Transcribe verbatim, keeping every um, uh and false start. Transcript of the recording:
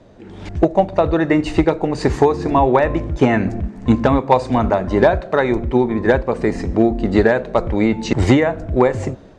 O computador identifica como se fosse uma webcam, então eu posso mandar direto para YouTube, direto para Facebook, direto para Twitch, via U S B.